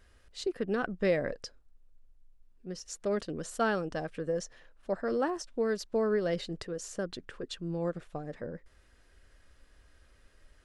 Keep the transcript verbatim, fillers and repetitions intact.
She could not bear it. Missus Thornton was silent after this, for her last words bore relation to a subject which mortified her.